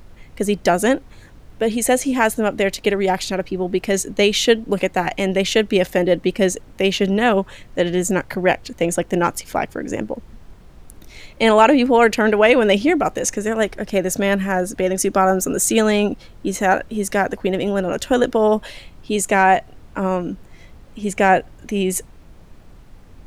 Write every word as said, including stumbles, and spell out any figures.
because he doesn't. But he says he has them up there to get a reaction out of people because they should look at that and they should be offended because they should know that it is not correct. Things like the Nazi flag, for example. And a lot of people are turned away when they hear about this because they're like, okay, this man has bathing suit bottoms on the ceiling. He's had, he's got the Queen of England on a toilet bowl. He's got, um, he's got these